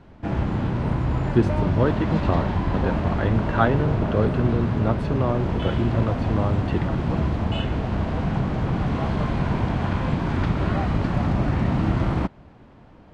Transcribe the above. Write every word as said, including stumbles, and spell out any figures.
Bis zum heutigen Tag hat der Verein keinen bedeutenden nationalen oder internationalen Titel gewonnen.